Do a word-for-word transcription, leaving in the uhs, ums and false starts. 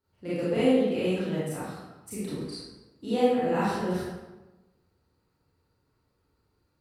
לגבי רגעי רצח, ציטוט, איאן הלך לך